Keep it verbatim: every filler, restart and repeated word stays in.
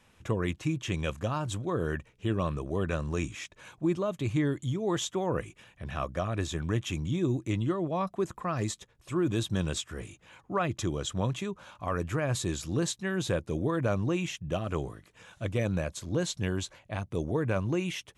teaching of God's Word here on The Word Unleashed. We'd love to hear your story and how God is enriching you in your walk with Christ through this ministry. Write to us, won't you? Our address is listeners at the word unleashed dot org. Again, that's listeners at the word unleashed